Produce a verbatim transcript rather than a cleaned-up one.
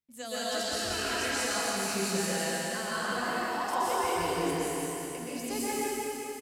Zilla, just put yourself into the